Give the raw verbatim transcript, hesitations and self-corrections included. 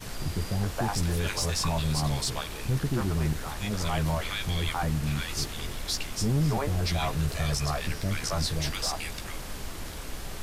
The fastest and lowest cost model is typically runs high volume, high speed use cases. The wind is out in the past, right? Trust and trust.